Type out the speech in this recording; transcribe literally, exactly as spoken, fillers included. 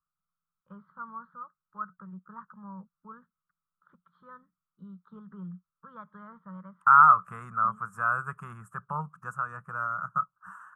Es famoso por películas como Pulp Fiction y Kill Bill. Uy, ya tú debes saber eso. Ah, ok, no, sí. Pues ya desde que dijiste Pulp ya sabía que era